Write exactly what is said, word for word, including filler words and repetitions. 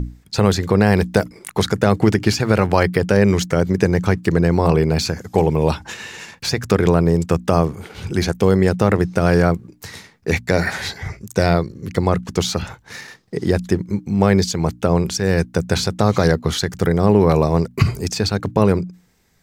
Sanoisinko näin, että koska tämä on kuitenkin sen verran vaikeaa ennustaa, että miten ne kaikki menee maaliin näissä kolmella sektorilla, niin tota, lisätoimia tarvitaan ja ehkä tämä, mikä Markku tuossa jätti mainitsematta, on se, että tässä taakanjakosektorin alueella on itse asiassa aika paljon